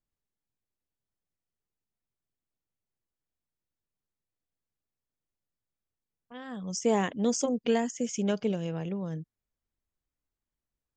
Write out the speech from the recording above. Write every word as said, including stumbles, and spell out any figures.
Ah, o sea, no son clases, sino que los evalúan.